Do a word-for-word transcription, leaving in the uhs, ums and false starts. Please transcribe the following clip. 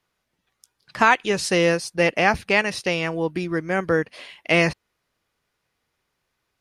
Katya says that Afghanistan will be remembered as